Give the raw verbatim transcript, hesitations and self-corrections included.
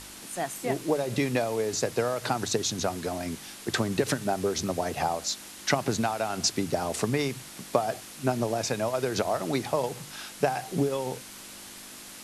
Yeah. What I do know is that there are conversations ongoing between different members in the White House. Trump is not on speed dial for me, but nonetheless, I know others are, and we hope that we'll